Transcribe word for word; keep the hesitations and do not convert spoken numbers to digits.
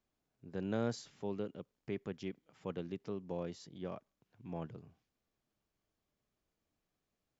the nurse folded a paper jib for the little boy's yacht model